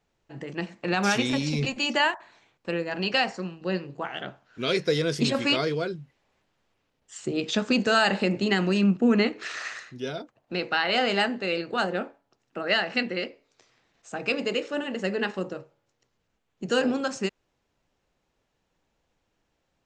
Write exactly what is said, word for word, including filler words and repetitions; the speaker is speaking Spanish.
No es- la Mona Lisa es Sí, chiquitita, pero el Guernica es un buen cuadro. no, y está lleno de Y yo significado fui, igual. sí, yo fui toda Argentina muy impune, ¿Ya? me paré adelante del cuadro, rodeada de gente, ¿eh? Saqué mi teléfono y le saqué una foto. Y todo el Oh, mundo se